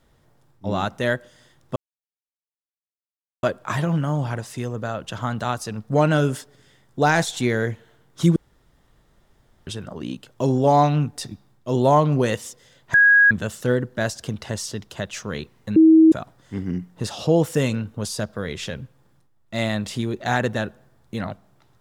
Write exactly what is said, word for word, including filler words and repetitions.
a mm. lot there. But, but I don't know how to feel about Jahan Dotson. One of last year, he was in the league, along to, along with having the third best contested catch rate in the N F L. Mm-hmm. His whole thing was separation, and he added that, you know,